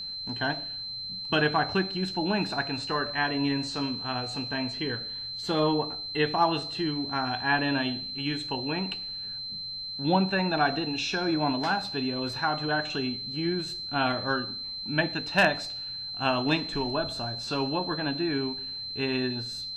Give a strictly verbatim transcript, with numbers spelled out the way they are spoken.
Okay, but if I click useful links, I can start adding in some uh, some things here. So if I was to uh, add in a useful link, one thing that I didn't show you on the last video is how to actually use uh, or make the text uh, link to a website. So what we're going to do is